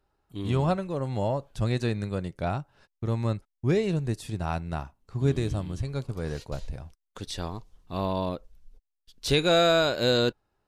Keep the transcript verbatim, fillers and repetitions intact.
음. 이용하는 거는 뭐 정해져 있는 거니까 그러면 왜 이런 대출이 나왔나 그거에 대해서 음. 한번 생각해 봐야 될 것 같아요. 그렇죠. 어, 제가 어,